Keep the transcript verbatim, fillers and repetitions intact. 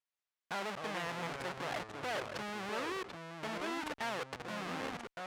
out of the madness of life, but in the road, and brings out in the words